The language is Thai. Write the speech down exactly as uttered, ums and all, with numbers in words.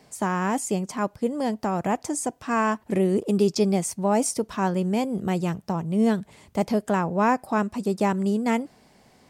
ษาเสียงชาวพื้นเมืองต่อรัฐสภาหรือ Indigenous Voice to Parliament มาอย่างต่อเนื่องแต่เธอกล่าวว่าความพยายามนี้นั้น